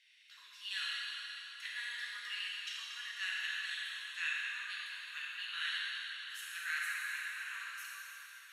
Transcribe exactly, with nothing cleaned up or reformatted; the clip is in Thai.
ท่องเที่ยวคณะรัฐมนตรีเห็นชอบมาตรการดำเนินโครงการมอบเป็นของขวัญปีใหม่พุทธศักราชสองพันห้าร้อยหกสิบ